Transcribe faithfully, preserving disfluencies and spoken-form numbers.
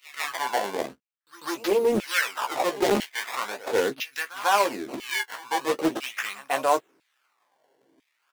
Redeeming a basis on a search that values biblical teaching and all